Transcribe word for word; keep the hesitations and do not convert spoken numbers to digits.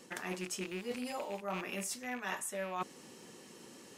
an I G T V video over on my Instagram at Sarah Walker.